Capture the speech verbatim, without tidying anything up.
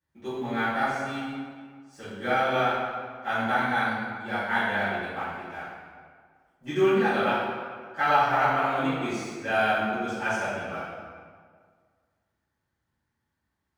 untuk mengatasi segala tantangan yang ada di depan kita. Judulnya adalah Kala Harapan Menipis dan Putus Asa Tiba.